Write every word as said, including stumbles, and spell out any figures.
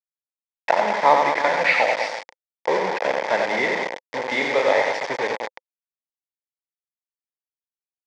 dann haben wir keine Chance, irgendein Panel in dem Bereich zu finden.